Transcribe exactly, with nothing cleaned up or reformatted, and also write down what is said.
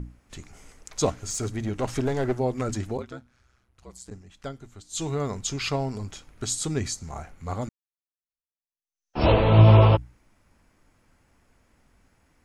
So, jetzt ist das Video doch viel länger geworden, als ich wollte. Trotzdem, ich danke fürs Zuhören und Zuschauen und bis zum nächsten Mal. Maran.